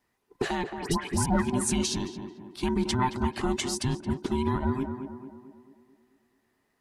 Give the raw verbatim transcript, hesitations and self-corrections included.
This organization can be directly contrasted with planar